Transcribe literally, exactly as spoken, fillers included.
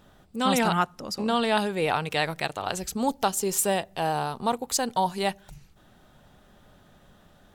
Nostan hattua sulle. Ne oli ihan hyviä ainakin ekakertalaiseksi. Mutta siis se äh, Markuksen ohje